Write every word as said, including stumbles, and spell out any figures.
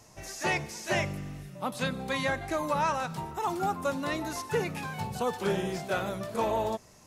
Sick, sick. I'm simply a koala, and I want the name to stick. So please don't call